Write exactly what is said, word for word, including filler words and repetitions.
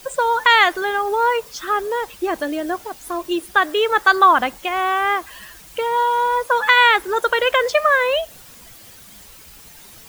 โซแอดเลยนะเว้ยฉันน่ะอยากจะเรียนเรื่องแบบ South East Study มาตลอดอะแกแกโซแอดเราจะไปด้วยกันใช่ไหม